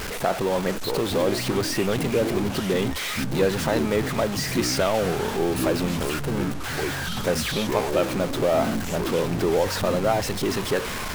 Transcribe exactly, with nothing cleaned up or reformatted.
tá? Pelo momento dos teus olhos, que você não entendeu aquilo muito bem, e ela já faz meio que uma descrição, ou faz um, um faz tipo um pop-up na tua, na tua, no teu box falando, ah, isso aqui, isso aqui é